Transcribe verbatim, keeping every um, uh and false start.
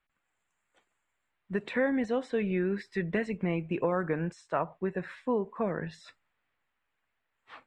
The term is also used to designate the organ stop with a full chorus.